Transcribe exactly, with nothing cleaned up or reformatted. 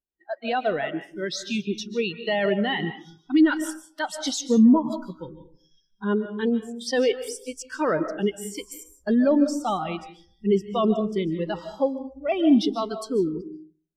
at the other end for a student to read there and then. I mean, that's, that's just remarkable. Um, and so it's, it's current, and it sits alongside and is bundled in with a whole range of other tools